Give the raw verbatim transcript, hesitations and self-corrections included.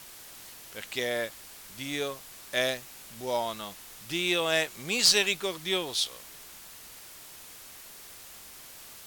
perché Dio è buono, Dio è misericordioso.